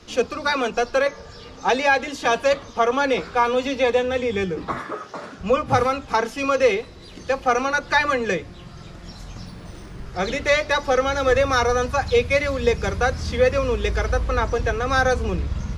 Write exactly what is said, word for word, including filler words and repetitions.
शत्रू काय म्हणतात तर एक अली आदिल शाहचं एक फरमान आहे कान्होजी जैद्यांना लिहिलेलं. मूळ फरमान फारसीमध्ये. त्या फरमानात काय म्हणलंय अगदी ते त्या फरमानामध्ये महाराजांचा एकेरी उल्लेख करतात, शिव्या देऊन उल्लेख करतात, पण आपण त्यांना महाराज म्हणू.